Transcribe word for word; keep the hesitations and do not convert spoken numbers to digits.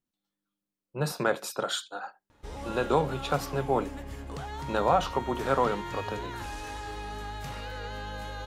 Не смерть страшна, не довгий час неволі, не важко будь героєм проти них.